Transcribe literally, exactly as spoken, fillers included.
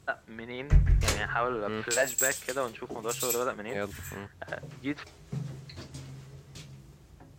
منين يعني هحاول فلاش باك كده ونشوف موضوع الشغل بدأ منين. يلا جيت